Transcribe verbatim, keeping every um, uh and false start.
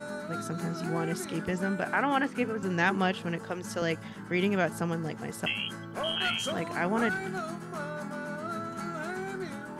like sometimes you want escapism, but I don't want escapism that much when it comes to like reading about someone like myself. Like I want to